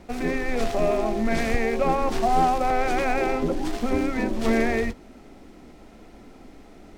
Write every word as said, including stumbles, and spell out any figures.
Little maid of Holland, who is waiting.